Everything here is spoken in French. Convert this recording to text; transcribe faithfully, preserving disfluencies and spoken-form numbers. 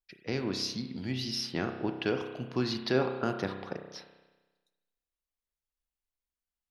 est aussi musicien, auteur, compositeur, interprète.